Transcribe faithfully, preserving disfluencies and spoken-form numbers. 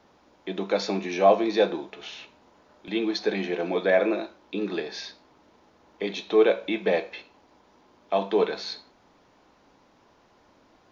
Educação de jovens e adultos. Língua estrangeira moderna, inglês. Editora I B E P. Autoras: